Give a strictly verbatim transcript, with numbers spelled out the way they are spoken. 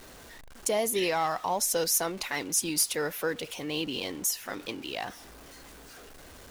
Desi are also sometimes used to refer to Canadians from India.